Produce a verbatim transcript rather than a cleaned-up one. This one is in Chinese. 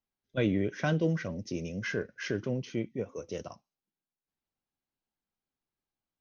位于山东省济宁市市中区越河街道。